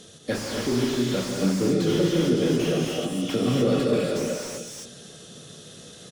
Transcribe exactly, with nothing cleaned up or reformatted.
Es stimmt, dass ein politischer Präsident und Leute